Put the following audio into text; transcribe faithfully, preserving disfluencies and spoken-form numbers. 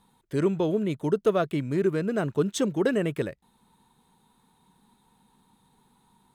திரும்பவும் நீ கொடுத்த வாக்கை மீறுவேன்னு நான் கொஞ்சம் கூட நினைக்கல.